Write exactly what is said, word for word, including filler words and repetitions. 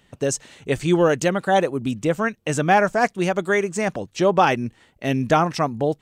this. If he were a Democrat, it would be different. As a matter of fact, we have a great example. Joe Biden and Donald Trump both